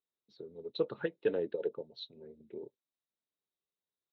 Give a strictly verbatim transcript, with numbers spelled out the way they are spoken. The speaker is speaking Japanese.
そう、なんかちょっと入ってないとあれかもしんないんど。